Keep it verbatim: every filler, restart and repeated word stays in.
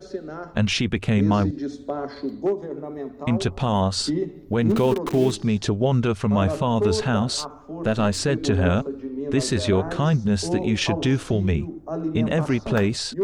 and she became my in to pass, when God caused me to wander from my father's house, that I said to her, This is your kindness that you should do for me. In every place,